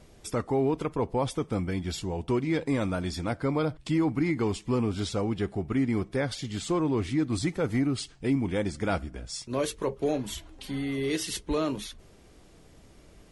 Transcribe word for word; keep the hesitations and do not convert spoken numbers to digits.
Destacou outra proposta, também de sua autoria, em análise na Câmara, que obriga os planos de saúde a cobrirem o teste de sorologia do Zika vírus em mulheres grávidas. Nós propomos que esses planos